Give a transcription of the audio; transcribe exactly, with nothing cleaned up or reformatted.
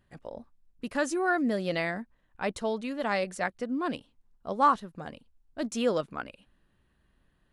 example. Because you are a millionaire, I told you that I exacted money. A lot of money. A deal of money.